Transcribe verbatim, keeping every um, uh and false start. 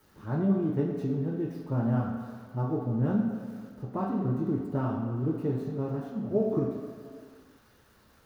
반영이 된 지금 현재 주가냐라고 보면 더 빠진 여지도 있다. 뭐 이렇게 생각을 하시는 거예요. 어, 그렇죠.